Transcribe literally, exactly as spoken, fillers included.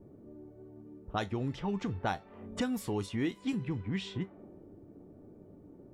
他勇挑重担，将所学应用于实。